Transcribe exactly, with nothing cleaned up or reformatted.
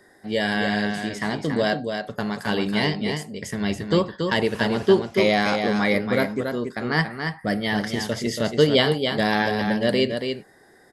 Ya di sana tuh buat buat pertama kalinya ya di S M A itu tuh hari pertama tuh kayak lumayan berat gitu karena banyak siswa-siswa tuh yang nggak ngedengerin